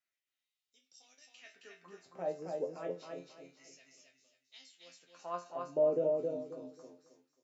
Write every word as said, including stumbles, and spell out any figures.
Capital goods prices were unchanged in December, as was the cost of motor vehicles.